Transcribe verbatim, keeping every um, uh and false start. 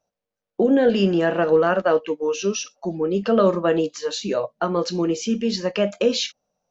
Una línia regular d'autobusos comunica la urbanització amb els municipis d'aquest eix.